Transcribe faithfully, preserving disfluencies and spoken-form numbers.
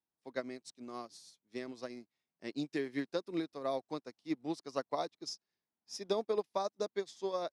afogamentos que nós vemos aí, é, intervir tanto no litoral quanto aqui, buscas aquáticas, se dão pelo fato da pessoa